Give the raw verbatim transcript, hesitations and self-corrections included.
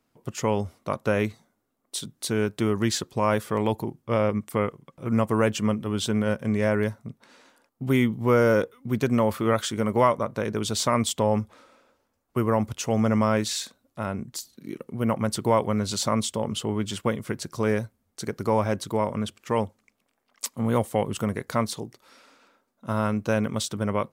patrol that day to to do a resupply for a local um, for another regiment that was in the, in the area. We were we didn't know if we were actually going to go out that day. There was a sandstorm. We were on patrol minimise, and you know, we're not meant to go out when there's a sandstorm, so we were just waiting for it to clear to get the go-ahead to go out on this patrol. And we all thought it was going to get cancelled. And then it must have been about